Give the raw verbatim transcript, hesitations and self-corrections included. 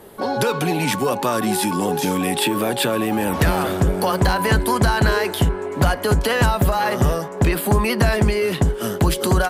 Dublin, Lisboa, Paris e Londres, o leite vai te alimentar. Corta-vento da Nike, gata eu tenho a vibe. Perfume dez mil, postura